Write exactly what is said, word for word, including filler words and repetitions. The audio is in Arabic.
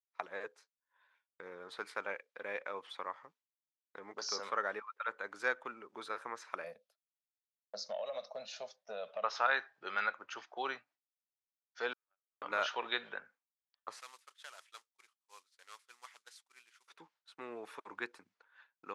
حلقات. آآ مسلسل را رايق أوي بصراحة، آآ ممكن تبقى بس م تتفرّج عليه، هو تلات أجزاء كل جزء خمس حلقات. بس معقولة ما تكونش شُفت Parasite بما إنّك بتشوف كوري؟ فيلم لأ. مشهور جدًا. أصل أنا ما اتفرّجتش على أفلام كوري خالص، يعني هو فيلم واحد بس كوري اللي شُفته اسمه Forgotten اللي